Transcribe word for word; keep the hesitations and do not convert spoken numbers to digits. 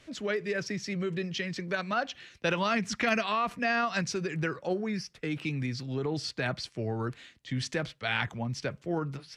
Let's wait. The S E C move didn't change things that much. That alliance is kind of off now. And so they're, they're always taking these little steps forward, two steps back, one step forward.